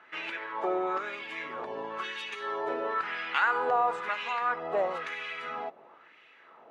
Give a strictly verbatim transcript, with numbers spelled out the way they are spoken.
I lost my heart there.